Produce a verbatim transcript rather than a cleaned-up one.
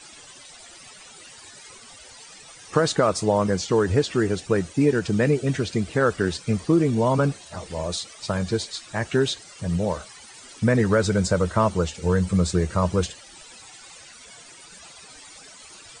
Prescott's long and storied history has played theater to many interesting characters, including lawmen, outlaws, scientists, actors, and more. Many residents have accomplished or infamously accomplished